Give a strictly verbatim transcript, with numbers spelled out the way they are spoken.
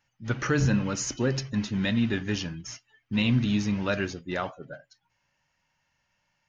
The prison was split into many divisions, named using letters of the alphabet.